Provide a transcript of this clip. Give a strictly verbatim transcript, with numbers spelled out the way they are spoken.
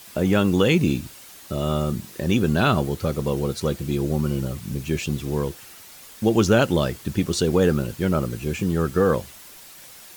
a young lady, um, and even now we'll talk about what it's like to be a woman in a magician's world. What was that like? Did people say, wait a minute, you're not a magician, you're a girl?